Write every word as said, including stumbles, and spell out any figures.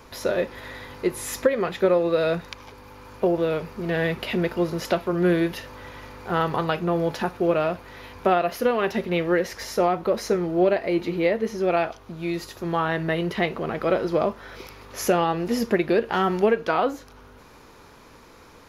So it's pretty much got all the all the you know chemicals and stuff removed, um, unlike normal tap water. But I still don't want to take any risks, so I've got some water ager here. This is what I used for my main tank when I got it as well. So um, this is pretty good. Um, what it does